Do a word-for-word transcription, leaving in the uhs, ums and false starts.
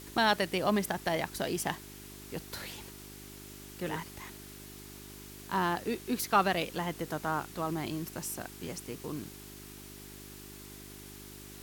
Me ajateltiin omistaa tämä jakso isäjuttuihin. Kyllä. Ää, y- yksi kaveri lähetti tota, tuolla meidän Instassa viestiä, kun